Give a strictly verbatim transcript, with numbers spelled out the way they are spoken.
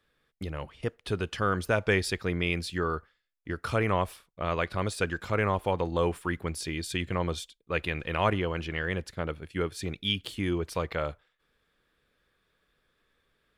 you know, hip to the terms, that basically means you're you're cutting off, uh, like Thomas said, you're cutting off all the low frequencies. So you can almost, like in, in audio engineering, it's kind of, if you have seen E Q, it's like a,